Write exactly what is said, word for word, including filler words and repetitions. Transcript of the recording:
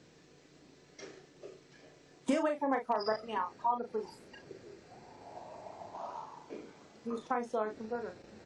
Get away from my car right now. Call the police. He was trying to steal our converter.